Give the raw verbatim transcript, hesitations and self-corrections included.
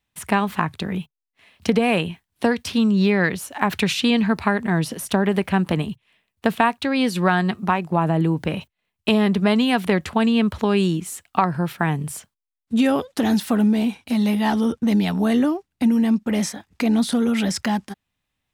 Skal Factory. Today, thirteen years after she and her partners started the company, the factory is run by Guadalupe, and many of their twenty employees are her friends. Yo transformé el legado de mi abuelo en una empresa que no solo rescata,